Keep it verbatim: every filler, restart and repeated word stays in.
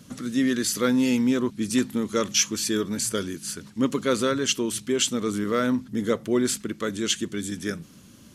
Предъявили стране и миру визитную карточку северной столицы. Мы показали, что успешно развиваем мегаполис при поддержке президента.